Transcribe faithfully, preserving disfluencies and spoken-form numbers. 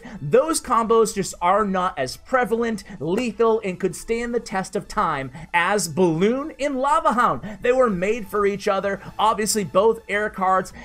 Those combos just are not as prevalent, lethal, and could stand the test of time as Balloon and Lava Hound. They were made for each other. Obviously, both air cards